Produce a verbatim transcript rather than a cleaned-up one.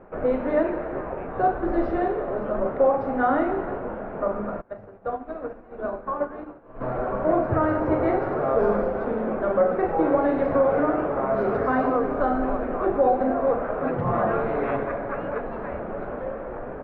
Adrian. Third position was number forty-nine from Messendonga with Sewell Harvey. Fourth prize ticket goes to number fifty-one in your programme, The Time of the Sun with Walden Court.